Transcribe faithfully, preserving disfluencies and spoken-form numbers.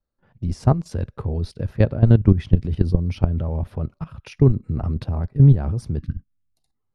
Die Sunset Coast erfährt eine durchschnittliche Sonnenscheindauer von acht Stunden am Tag im Jahresmittel.